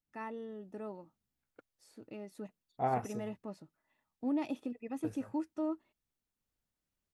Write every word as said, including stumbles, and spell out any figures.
Khal Drogo, su, eh, su es- su Ah, primer sí. esposo. Una es que lo que pasa Sí, es que sí. justo